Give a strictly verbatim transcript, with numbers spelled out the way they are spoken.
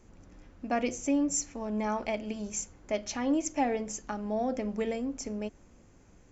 But it seems, for now at least, that Chinese parents are more than willing to make